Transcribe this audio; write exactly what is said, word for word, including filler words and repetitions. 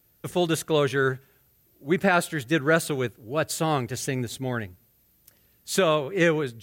Full disclosure, we pastors did wrestle with what song to sing this morning. So it was